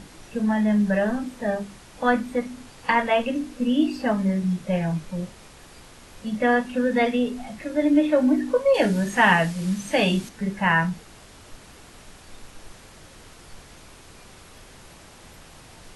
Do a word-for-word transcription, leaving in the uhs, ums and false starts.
que uma lembrança pode ser alegre e triste ao mesmo tempo. Então aquilo dali, aquilo dali mexeu muito comigo, sabe? Não sei explicar.